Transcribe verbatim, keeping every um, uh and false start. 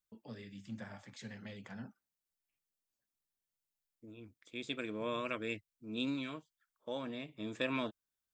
o de distintas afecciones médicas, ¿no? Sí, sí, sí, porque vos ahora ves niños, jóvenes, enfermos